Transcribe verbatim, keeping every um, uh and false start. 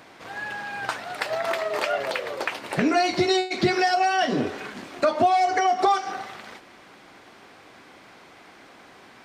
Henry kini Kim Lerang, Kapol